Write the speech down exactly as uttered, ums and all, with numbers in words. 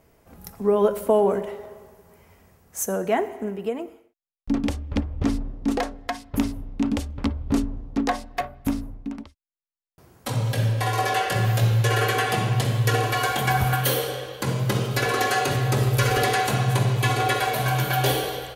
Roll it forward. So again, in the beginning.